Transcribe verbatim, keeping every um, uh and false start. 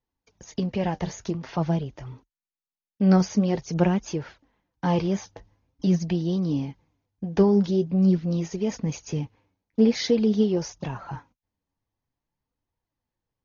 с императорским фаворитом. Но смерть братьев, арест, избиение, долгие дни в неизвестности лишили ее страха.